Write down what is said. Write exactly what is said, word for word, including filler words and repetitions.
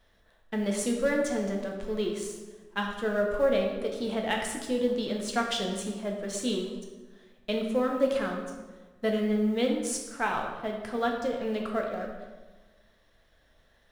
and the superintendent of police, after reporting that he had executed the instructions he had received, informed the Count that an immense crowd had collected in the courtyard,